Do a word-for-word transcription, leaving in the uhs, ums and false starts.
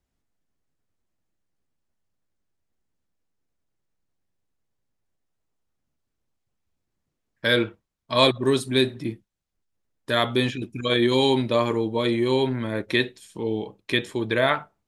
حلو. اه البروس بليت دي تلعب بنش تراي يوم، ظهر وباي يوم، آه، كتف وكتف ودراع.